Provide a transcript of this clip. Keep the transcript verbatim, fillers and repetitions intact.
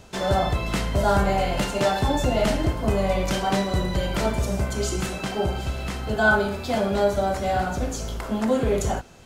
그 다음에 제가 평소에 핸드폰을 좀 많이 보는데 그것도 좀 버틸 수 있었고, 그 다음에 육회 오면서 제가 솔직히 공부를 잘